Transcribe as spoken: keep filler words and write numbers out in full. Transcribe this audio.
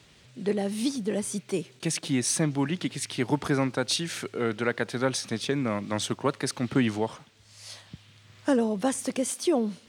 de la vie de la cité. Qu'est-ce qui est symbolique et qu'est-ce qui est représentatif de la cathédrale Saint-Étienne dans, dans ce cloître ? Qu'est-ce qu'on peut y voir ? Alors, vaste question.